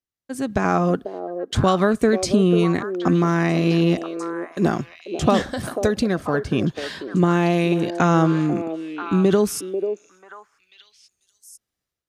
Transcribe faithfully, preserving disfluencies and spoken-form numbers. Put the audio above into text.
was about twelve or thirteen. My, no, twelve, thirteen or fourteen. My um, middle